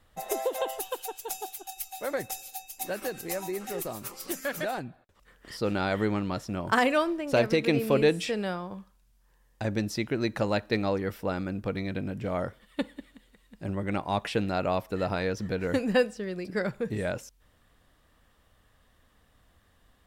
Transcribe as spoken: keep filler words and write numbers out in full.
Perfect. That's it. We have the intro song. Sure. Done. So now everyone must know. I don't think so I've taken footage needs to know. I've been secretly collecting all your phlegm and putting it in a jar. And we're going to auction that off to the highest bidder. That's really gross. Yes.